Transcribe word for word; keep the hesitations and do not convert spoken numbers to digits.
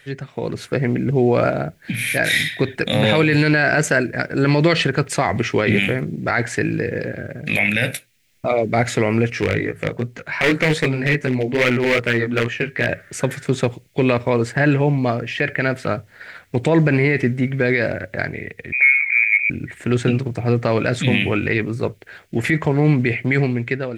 ديجيتال خالص، فاهم اللي هو يعني كنت بحاول اه. ان انا اسال. الموضوع الشركات صعب شويه، مم. فاهم، بعكس ال العملات. اه بعكس العملات شويه. فكنت حاولت اوصل لنهايه الموضوع اللي هو طيب لو شركه صفت فلوسها كلها خالص، هل هم الشركه نفسها مطالبه ان هي تديك بقى يعني الفلوس اللي انت كنت حاططها او الاسهم، مم. ولا ايه بالظبط؟ وفي قانون بيحميهم من كده ولا؟